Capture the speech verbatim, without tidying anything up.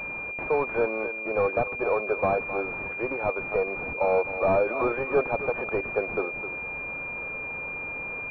children, you know, left to their own devices, really have a sense of, uh, really don't have such a great sense of